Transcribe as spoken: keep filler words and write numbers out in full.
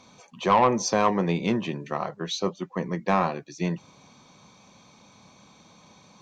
John Salmon, the engine driver, subsequently died of his injuries.